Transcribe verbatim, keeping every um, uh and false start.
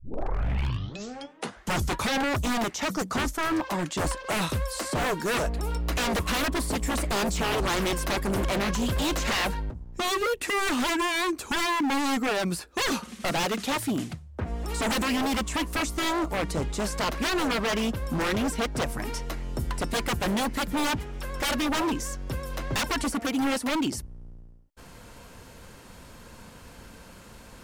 Plus the caramel and the chocolate cold foam are just, ugh, so good. And the pineapple citrus and cherry limeade sparkling energy each have over two hundred twelve milligrams of added caffeine. So whether you need a treat first thing or to just stop yawning already, mornings hit different. To pick up a new pick-me-up, gotta be Wendy's. At participating U S Wendy's.